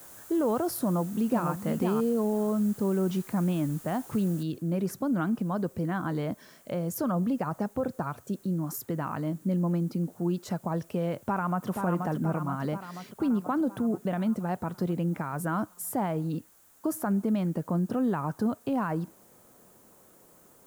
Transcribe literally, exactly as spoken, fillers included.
Loro sono Sono obbligate obbliga deontologicamente, quindi ne rispondono anche in modo penale, ehm, sono obbligate a portarti in ospedale nel momento in cui c'è qualche parametro fuori dal parametro, parametro, normale. parametro, Quindi parametro, quando tu parametro, veramente vai a parametro. partorire in casa, sei costantemente controllato e hai